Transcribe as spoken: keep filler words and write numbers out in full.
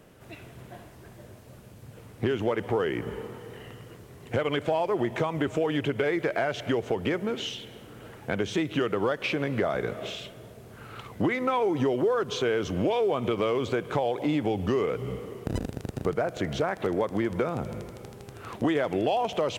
Here's what he prayed. Heavenly Father, we come before you today to ask your forgiveness and to seek your direction and guidance. We know your word says, woe unto those that call evil good. But that's exactly what we have done. We have lost our